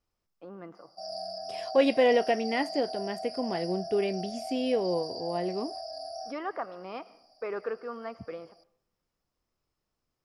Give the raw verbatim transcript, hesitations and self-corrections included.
inmenso. Oye, ¿pero lo caminaste o tomaste como algún tour en bici o o algo? Yo lo caminé, pero creo que una experiencia